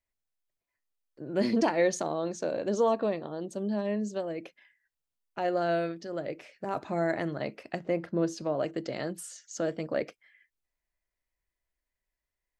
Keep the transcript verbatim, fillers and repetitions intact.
the entire song, so there's a lot going on sometimes, but like I loved like that part, and like I think most of all like the dance. So I think like